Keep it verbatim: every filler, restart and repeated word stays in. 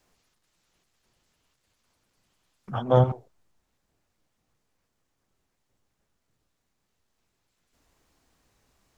أنا